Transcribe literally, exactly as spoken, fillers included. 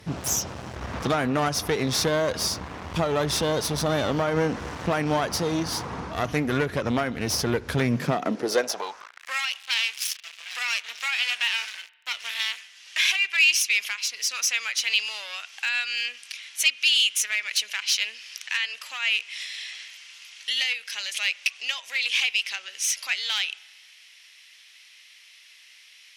I don't know, nice fitting shirts, polo shirts or something at the moment, plain white tees. I think the look at the moment is to look clean cut and presentable. Bright clothes, bright, the brighter the better, like my hair. Hobro used to be in fashion, it's not so much anymore. Um, so beads are very much in fashion, and quite low colours, like not really heavy colours, quite light.